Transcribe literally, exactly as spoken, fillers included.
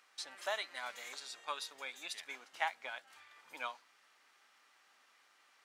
synthetic nowadays as opposed to the way it used yeah. to be with cat gut, you know.